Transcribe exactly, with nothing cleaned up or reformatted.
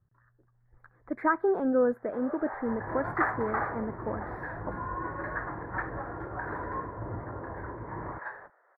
The tracking angle is the angle between the course to steer and the course.